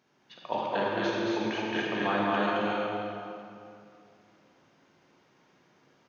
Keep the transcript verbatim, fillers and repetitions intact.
Auch der höchste Punkt der Gemeinde